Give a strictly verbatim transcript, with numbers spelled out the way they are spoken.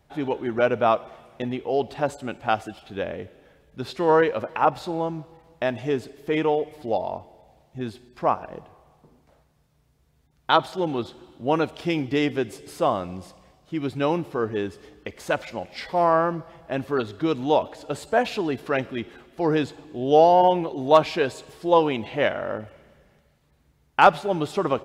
what we read about in the Old Testament passage today, the story of Absalom and his fatal flaw, his pride. Absalom was one of King David's sons. He was known for his exceptional charm and for his good looks, especially, frankly, for his long, luscious, flowing hair. Absalom was sort of a